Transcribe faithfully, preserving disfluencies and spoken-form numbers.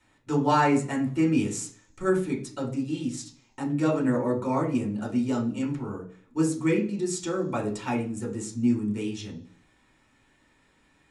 The wise Anthemius, prefect of the East and governor or guardian of the young emperor, was greatly disturbed by the tidings of this new invasion.